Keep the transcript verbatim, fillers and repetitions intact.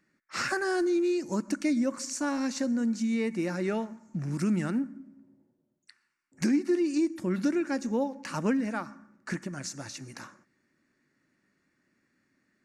하나님이 어떻게 역사하셨는지에 대하여 물으면 너희들이 이 돌들을 가지고 답을 해라, 그렇게 말씀하십니다.